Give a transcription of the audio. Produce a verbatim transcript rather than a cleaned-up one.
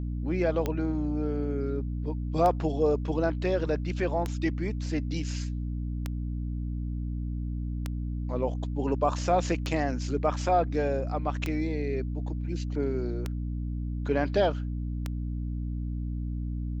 Oui, alors le euh, pour, bah, pour, euh, pour l'Inter, la différence des buts, c'est dix. Alors que pour le Barça, c'est quinze. Le Barça euh, a marqué beaucoup plus que, que l'Inter.